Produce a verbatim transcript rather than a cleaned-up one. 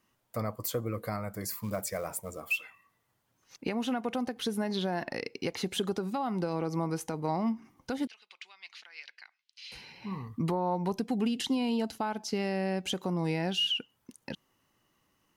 to na potrzeby lokalne to jest Fundacja Las na Zawsze. Ja muszę na początek przyznać, że jak się przygotowywałam do rozmowy z tobą, to się trochę poczułam jak frajerka. Hmm. Bo, bo ty publicznie i otwarcie przekonujesz,